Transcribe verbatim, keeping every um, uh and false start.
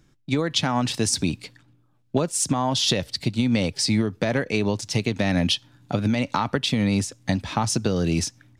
Your challenge this week. What small shift could you make so you are better able to take advantage of the many opportunities and possibilities